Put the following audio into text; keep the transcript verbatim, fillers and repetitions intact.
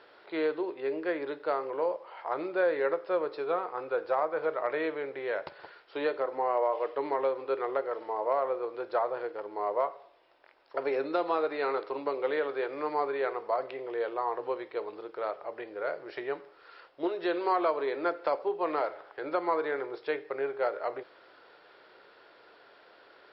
கேது எங்கே இருக்காங்களோ அந்த இடத்த வச்சு தான் அந்த ஜாதகர் அடைய வேண்டிய சுய கர்மாவாகட்டும் அல்லது வந்து நல்ல கர்மாவா அல்லது வந்து ஜாதக கர்மாவா அப்போ எந்த மாதிரியான துன்பங்களை அல்லது என்ன மாதிரியான பாக்கியங்களை எல்லாம் அனுபவிக்க வந்திருக்கிறார் அப்படிங்கிற விஷயம், முன் ஜென்மாவில் அவர் என்ன தப்பு பண்ணார், எந்த மாதிரியான மிஸ்டேக் பண்ணியிருக்கார் அப்படி